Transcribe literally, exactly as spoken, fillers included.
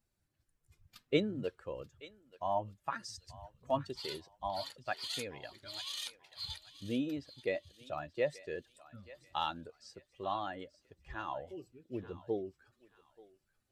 In the cud are vast quantities of bacteria. These get digested and supply the cow with the bulk